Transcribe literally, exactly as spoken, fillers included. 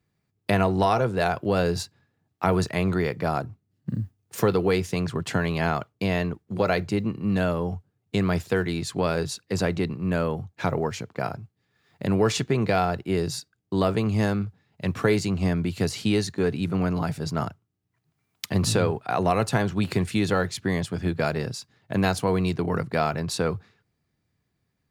And a lot of that was I was angry at God mm. for the way things were turning out. And what I didn't know in my thirties was, is I didn't know how to worship God. And worshiping God is loving him and praising him because he is good even when life is not. And mm-hmm. so a lot of times we confuse our experience with who God is. And that's why we need the Word of God. And so